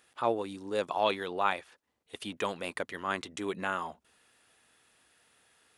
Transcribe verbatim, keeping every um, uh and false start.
How will you live all your life if you don't make up your mind to do it now?